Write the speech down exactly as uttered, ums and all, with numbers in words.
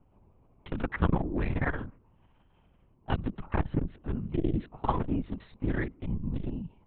to become aware of the presence of these qualities of spirit in me.